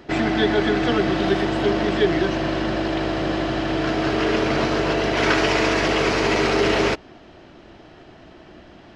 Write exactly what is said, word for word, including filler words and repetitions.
Tutaj będziemy wycofać, bo tutaj się przystępuje ziemi, wiesz?